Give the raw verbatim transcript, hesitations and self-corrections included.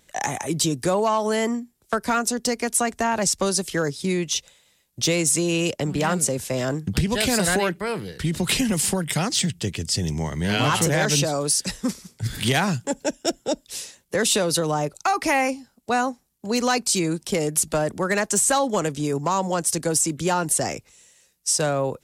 I, do you go all in for concert tickets like that? I suppose if you're a huge Jay-Z and Beyonce fan. People can't afford people can't afford concert tickets anymore. I mean, yeah. Lots of their shows. Yeah. Their shows are like, okay, well, we liked you, kids, but we're going to have to sell one of you. Mom wants to go see Beyonce. So